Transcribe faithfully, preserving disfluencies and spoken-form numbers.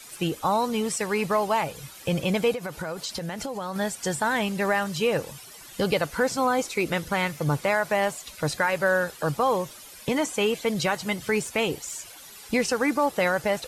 It's the all-new Cerebral Way, an innovative approach to mental wellness designed around you. You'll get a personalized treatment plan from a therapist, prescriber, or both in a safe and judgment-free space. Your Cerebral therapist